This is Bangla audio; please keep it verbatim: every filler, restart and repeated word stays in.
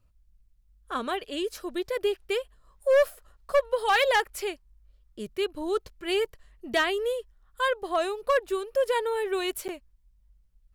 আমার এই ছবিটা দেখতে, উফ্, খুব ভয় লাগছে। এতে ভূত, প্রেত, ডাইনি আর ভয়ঙ্কর জন্তু জানোয়ার রয়েছে।